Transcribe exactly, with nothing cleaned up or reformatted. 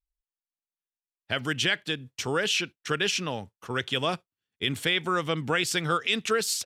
have rejected traditional curricula in favor of embracing her interests